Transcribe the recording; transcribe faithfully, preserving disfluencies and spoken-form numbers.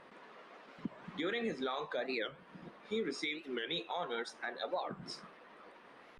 During his long career, he received many honors and awards.